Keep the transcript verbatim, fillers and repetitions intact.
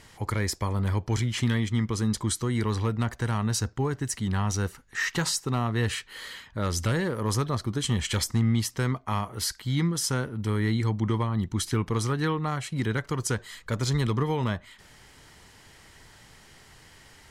O kraji spáleného Poříčí na jižním Plzeňsku stojí rozhledna, která nese poetický název Šťastná věž. Zda je rozhledna skutečně šťastným místem a s kým se do jejího budování pustil, prozradil naší redaktorce Kateřině Dobrovolné.